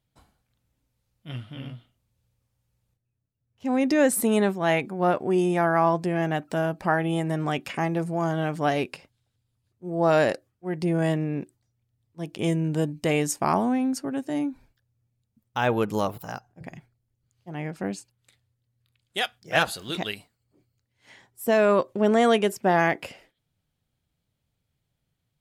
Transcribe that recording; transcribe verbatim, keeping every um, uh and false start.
Mm-hmm. Can we do a scene of, like, what we are all doing at the party and then, like, kind of one of, like, what we're doing, like, in the days following sort of thing? I would love that. Okay. Can I go first? Yep, yeah. Absolutely. Okay. So when Layla gets back,